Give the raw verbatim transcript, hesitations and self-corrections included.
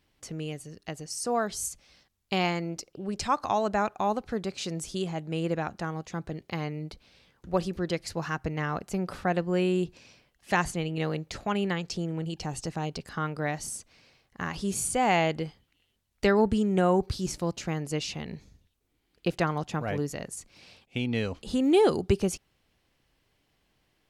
to me as a, as a source. And we talk all about all the predictions he had made about Donald Trump and, and what he predicts will happen now. It's incredibly fascinating. You know, in twenty nineteen, when he testified to Congress, uh, he said there will be no peaceful transition if Donald Trump right. loses. He knew. He knew because